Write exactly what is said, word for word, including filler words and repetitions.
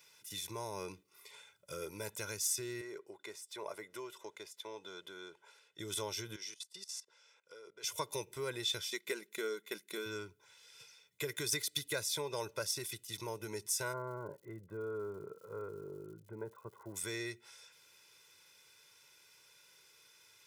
Effectivement, euh, euh, m'intéresser aux questions, avec d'autres, aux questions de, de, et aux enjeux de justice, euh, ben, je crois qu'on peut aller chercher quelques, quelques, quelques explications dans le passé, effectivement, de médecins et de, euh, de m'être retrouvé